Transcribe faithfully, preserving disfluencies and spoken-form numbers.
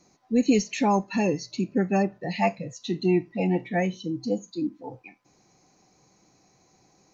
With his troll post, he provoked the hackers to do penetration testing for him.